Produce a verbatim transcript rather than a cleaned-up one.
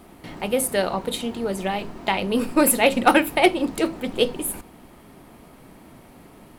I guess the opportunity was right, timing was right, it all fell into place.